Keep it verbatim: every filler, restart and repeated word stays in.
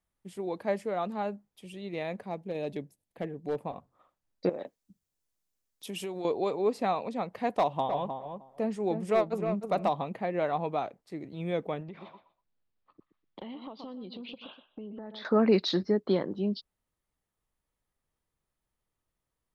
就是我开车，然后它就是一连 CarPlay 它就开始播放。对，就是我我我想我想开导航，但是我不知道怎么把导航开着，然后把这个音乐关掉。哎，好像你就是可以在车里直接点进去。